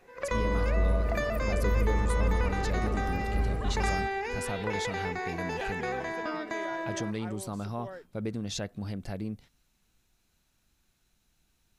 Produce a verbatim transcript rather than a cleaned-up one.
تصمیه مطبوعات و ظهور روزنامه‌های جدیدی بود که تا پیش از آن تصورشان هم غیر ممکن بود. از جمله این روزنامه‌ها و بدون شک مهمترین